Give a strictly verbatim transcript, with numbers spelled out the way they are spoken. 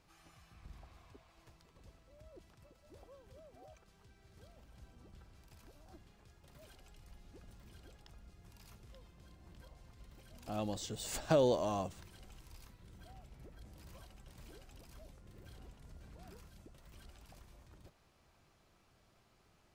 I almost just fell off.